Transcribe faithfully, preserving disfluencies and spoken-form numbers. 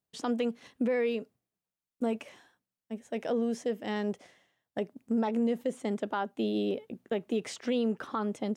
something very, like, I guess, like elusive and like magnificent about the like the extreme content